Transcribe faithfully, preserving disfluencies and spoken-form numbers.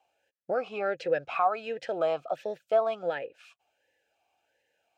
We're here to empower you to live a fulfilling life.